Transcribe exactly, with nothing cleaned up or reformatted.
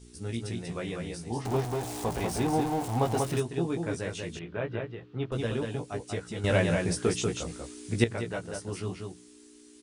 изнурительной военной службы по призыву в мотострелковой казачьей бригаде неподалеку от тех минеральных источников, где когда-то служил